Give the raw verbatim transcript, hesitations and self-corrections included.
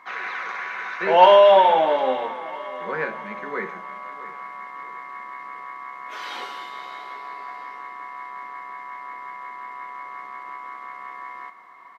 Steve. Oh! Go ahead, make your wager.